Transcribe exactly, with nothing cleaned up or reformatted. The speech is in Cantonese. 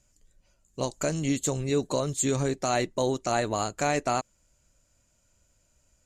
落緊雨仲要趕住去大埔大華街打